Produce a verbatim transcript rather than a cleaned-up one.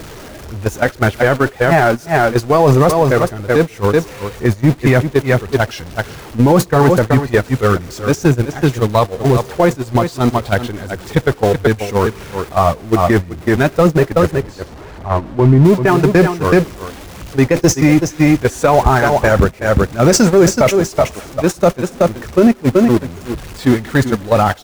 this X-Match fabric has, has, as well as the rest well of the fabric on the bib shorts, is U P F fifty protection. Most garments have U P F thirty, so this is an extra level, almost twice as much sun protection as a typical bib short uh, would give you. And that does make a difference. Um, when we move down to bib short, we get to see the cell iron fabric. fabric. Now this is really special. This stuff is clinically proven to increase your blood oxygen.